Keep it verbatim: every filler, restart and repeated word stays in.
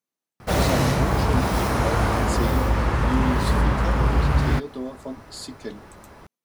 Sein Wunsch und Erzähler Julius Ficker und Theodor von Sickel.